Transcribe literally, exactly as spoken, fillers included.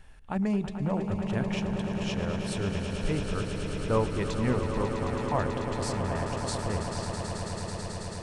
I made no objection to the sheriff serving the paper, though it nearly broke my heart to see Madge's face.